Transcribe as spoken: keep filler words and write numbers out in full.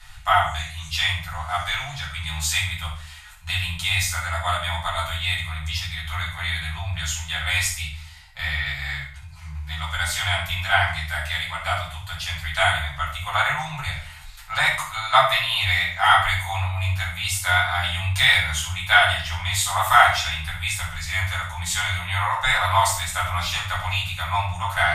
pub in centro a Perugia, quindi è un seguito dell'inchiesta della quale abbiamo parlato ieri con il vice direttore del Corriere dell'Umbria sugli arresti eh, nell'operazione anti-'ndrangheta che ha riguardato tutto il centro Italia, in particolare l'Umbria. L'Avvenire apre con un'intervista a Juncker: sull'Italia ci ho messo la faccia, intervista al Presidente della Commissione dell'Unione Europea, la nostra è stata una scelta politica non burocratica.